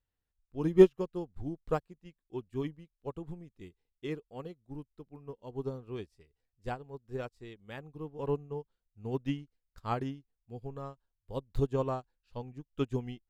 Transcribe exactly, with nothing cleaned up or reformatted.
পরিবেশগত, ভূ-প্রাকৃতিক ও জৈবিক পটভূমিতে এর অনেক গুরুত্বপূর্ণ অবদান রয়েছে, যার মধ্যে আছে ম্যানগ্রোভ অরণ্য, নদী, খাঁড়ি, মোহনা, বদ্ধজলা, সংযুক্ত জমি